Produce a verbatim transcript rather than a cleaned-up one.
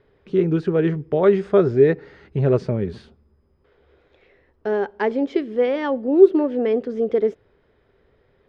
que a indústria do varejo pode fazer em relação a isso? Uh, a gente vê alguns movimentos interessantes